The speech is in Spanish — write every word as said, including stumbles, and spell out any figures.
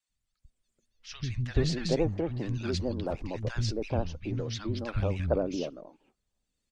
Sus intereses incluyen las motocicletas y los vinos australianos.